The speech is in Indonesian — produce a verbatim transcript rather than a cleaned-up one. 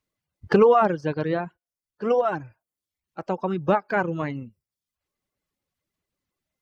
Keluar, Zakaria, keluar, atau kami bakar rumah ini.